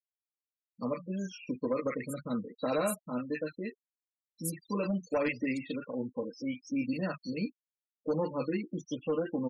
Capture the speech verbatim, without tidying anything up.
আমার শুক্রবার বাট এখানে সানডে, তারা সানডেটাকে পিসফুল এবং কোয়াইট ডে হিসেবে কাউন্ট করে। এই এই দিনে আপনি কোনোভাবেই উচ্চস্বরে কোনো